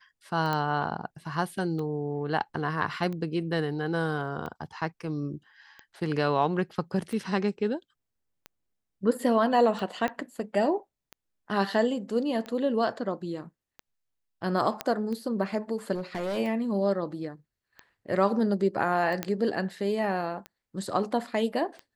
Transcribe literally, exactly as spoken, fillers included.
ف... فحاسة انه لا، انا هحب جدا ان انا اتحكم في الجو. عمرك فكرتي في حاجة كده؟ بصي، هو انا لو هتحكم في الجو هخلي الدنيا طول الوقت ربيع. انا اكتر موسم بحبه في الحياة يعني هو الربيع، رغم انه بيبقى الجيوب الانفية مش الطف حاجة،